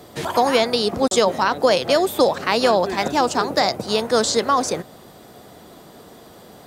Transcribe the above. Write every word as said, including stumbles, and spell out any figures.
公园里不只有滑轨、溜索，还有弹跳床等，体验各式冒险。